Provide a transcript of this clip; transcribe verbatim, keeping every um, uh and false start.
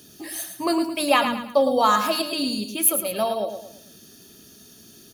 มึงเตรียมตัวให้ดีที่สุดในโลก